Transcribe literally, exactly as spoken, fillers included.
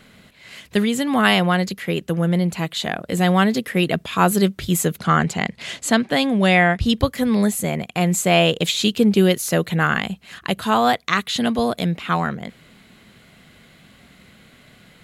The reason why I wanted to create the Women in Tech Show is I wanted to create a positive piece of content, something where people can listen and say, if she can do it, so can I. I call it actionable empowerment.